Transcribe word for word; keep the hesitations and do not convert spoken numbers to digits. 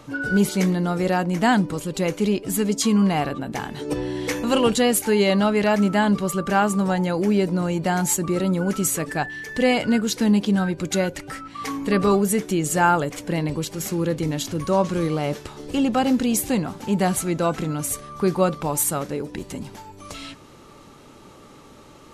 Mislim na novi radni dan posle četiri za većinu neradna dana. Vrlo često je novi radni dan posle praznovanja ujedno i dan sabiranja utisaka pre nego što je neki novi početak. Treba uzeti zalet pre nego što se uradi nešto dobro i lepo, ili barem pristojno i da svoj doprinos koji god posao da je u pitanju.